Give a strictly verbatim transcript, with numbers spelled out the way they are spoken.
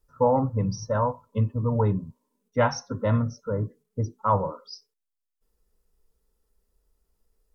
thrown himself into the wind just to demonstrate his powers.